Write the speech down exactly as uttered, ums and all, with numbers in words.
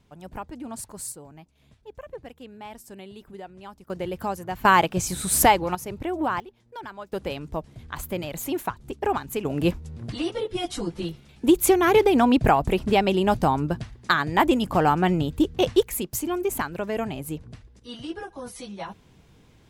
proprio di uno scossone, e proprio perché è immerso nel liquido amniotico delle cose da fare che si susseguono sempre uguali, non ha molto tempo. Astenersi, infatti, romanzi lunghi. Libri piaciuti. Dizionario dei nomi propri di Amelino Tomb, Anna di Niccolò Ammanniti e X Y di Sandro Veronesi. Il libro consigliato.